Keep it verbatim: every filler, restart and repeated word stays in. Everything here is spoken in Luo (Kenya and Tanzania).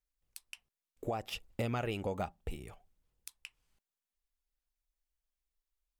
Kwach ema ringo ga piyo.